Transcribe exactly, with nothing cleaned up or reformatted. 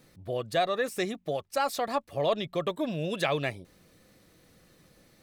ବଜାରରେ ସେହି ପଚାସଢ଼ା ଫଳ ନିକଟକୁ ମୁଁ ଯାଉନାହିଁ।